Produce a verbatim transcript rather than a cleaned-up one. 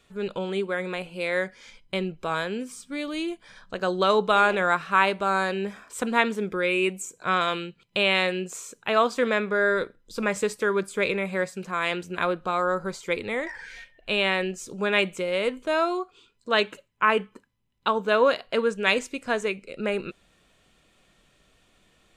I've been only wearing my hair in buns, really, like a low bun or a high bun, sometimes in braids. Um, and I also remember, so my sister would straighten her hair sometimes, and I would borrow her straightener. And when I did, though, like I, although it was nice because it made